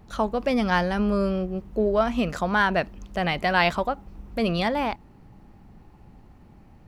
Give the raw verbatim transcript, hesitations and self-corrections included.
เขาก็เป็นอย่างนั้นแหละมึงกูก็เห็นเขามาแบบแต่ไหนแต่ไรเขาก็เป็นอย่างเงี้ยแหละ